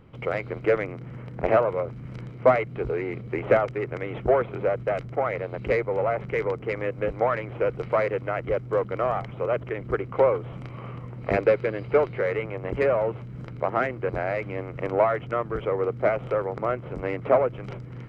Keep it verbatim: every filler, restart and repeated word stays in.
strength and giving a hell of a fight to the, the South Vietnamese forces at that point. And the cable, the last cable that came in mid-morning said the fight had not yet broken off. So that's getting pretty close. And they've been infiltrating in the hills behind Da Nang in, in large numbers over the past several months, and the intelligence